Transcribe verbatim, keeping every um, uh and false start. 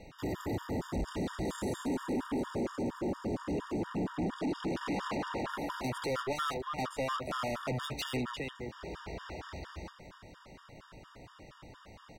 After a while, I thought uh, addiction came.